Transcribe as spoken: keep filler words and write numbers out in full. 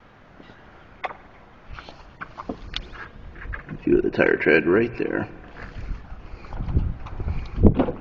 A few of the tire tread right there.